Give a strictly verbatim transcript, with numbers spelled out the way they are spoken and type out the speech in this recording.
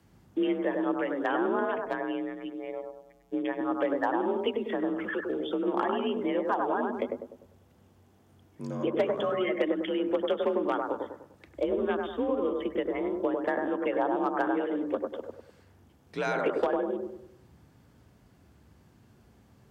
Mientras no aprendamos a gastar bien el dinero, mientras no aprendamos a utilizar nuestros recursos, no hay dinero que aguante. No. Y esta historia de que nuestros impuestos son bajos es un absurdo si tenés en cuenta lo que damos a cambio del impuesto. Claro.